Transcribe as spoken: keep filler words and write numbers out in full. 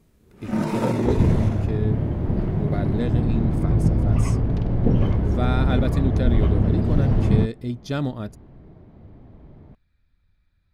که مبلغ این فلسفه است و البته نکته رو یادآوری کنم که ای جماعت